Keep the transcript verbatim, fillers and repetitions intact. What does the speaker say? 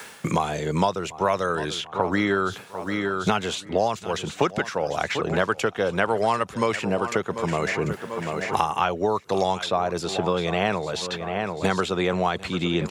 My mother's brother, his career, career, not just law enforcement, foot patrol, actually. Never took a, never wanted a promotion, never took a promotion. Uh, I worked alongside as a civilian analyst, members of the N Y P D and